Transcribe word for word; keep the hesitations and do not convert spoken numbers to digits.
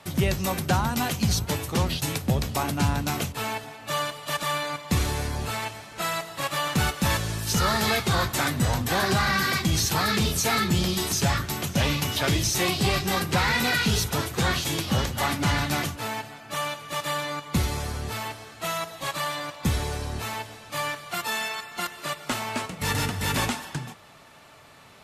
Jednog dana ispod krošnji od banana. Son lepota gondola i slanica Mica venčali se jednog dana ispod krošnji od banana.